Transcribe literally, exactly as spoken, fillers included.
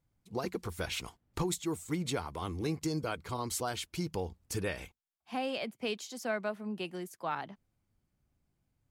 like a professional. Post your free job on linkedin.com slash people today. Hey, it's Paige DeSorbo from Giggly Squad.